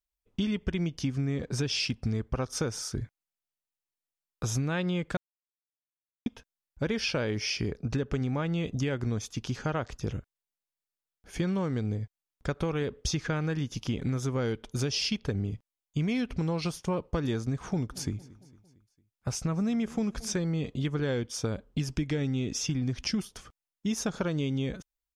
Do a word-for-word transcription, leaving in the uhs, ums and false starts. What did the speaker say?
или примитивные защитные процессы. Знание концепций решающее для понимания диагностики характера. Феномены, которые психоаналитики называют защитами, имеют множество полезных функций. Основными функциями являются избегание сильных чувств и сохранение